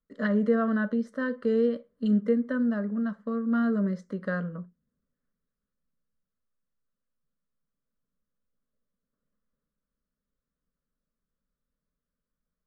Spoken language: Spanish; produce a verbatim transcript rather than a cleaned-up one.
Ahí te va una pista que intentan de alguna forma domesticarlo.